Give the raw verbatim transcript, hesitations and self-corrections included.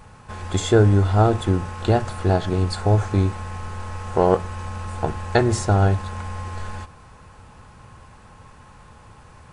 to show you how to get Flash games for free for, from any site.